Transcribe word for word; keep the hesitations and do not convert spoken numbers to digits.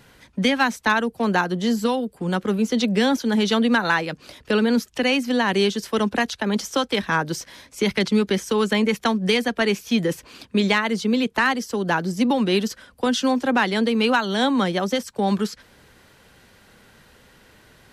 devastaram o condado de Zhoukou, na província de Gansu, na região do Himalaia. Pelo menos três vilarejos foram praticamente soterrados. Cerca de mil pessoas ainda estão desaparecidas. Milhares de militares, soldados e bombeiros continuam trabalhando em meio à lama e aos escombros